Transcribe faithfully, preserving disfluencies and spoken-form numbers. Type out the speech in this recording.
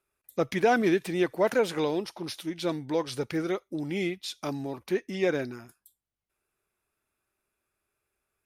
La piràmide tenia quatre esglaons construïts amb blocs de pedra units amb morter i arena.